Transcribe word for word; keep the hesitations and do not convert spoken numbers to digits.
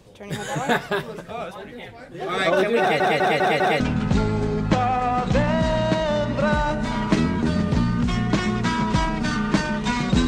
Turn your head that way. Oh, that's pretty cool. All right, can we get, get, get, get, get.